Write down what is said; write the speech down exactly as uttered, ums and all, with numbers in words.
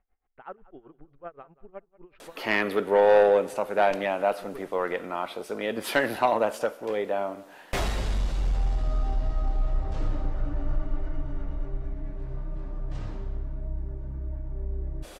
Cans would roll and stuff like that, and yeah, that's when people were getting nauseous, and we had to turn all that stuff way down.